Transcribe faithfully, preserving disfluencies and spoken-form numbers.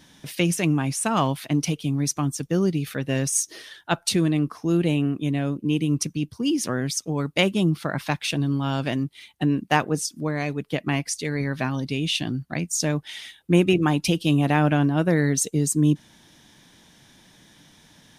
facing myself and taking responsibility for this, up to and including, you know, needing to be pleasers or begging for affection and love. And, and that was where I would get my exterior validation, right? So maybe my taking it out on others is me